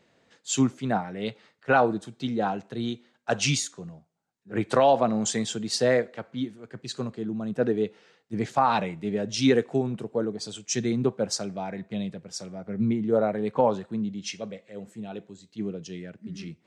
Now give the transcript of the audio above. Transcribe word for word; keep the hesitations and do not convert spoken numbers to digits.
sul finale Claudio e tutti gli altri agiscono, ritrovano un senso di sé, capi- capiscono che l'umanità deve, deve fare, deve agire contro quello che sta succedendo per salvare il pianeta, per salvare, per migliorare le cose. Quindi dici, vabbè, è un finale positivo da J R P G. Mm-hmm.